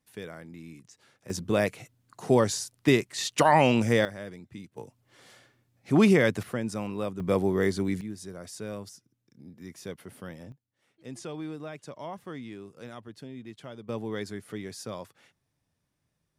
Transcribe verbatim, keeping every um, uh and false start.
fit our needs as black, coarse, thick, strong hair-having people. We here at the Friend Zone love the bevel razor. We've used it ourselves, except for Fran. And so we would like to offer you an opportunity to try the bevel razor for yourself.